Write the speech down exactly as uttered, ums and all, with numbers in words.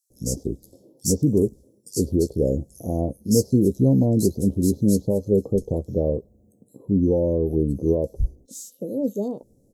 Missy. Missy Booth is here today. Uh, Missy, if you don't mind just introducing yourself real quick, talk about who you are, where you grew up. Where is that?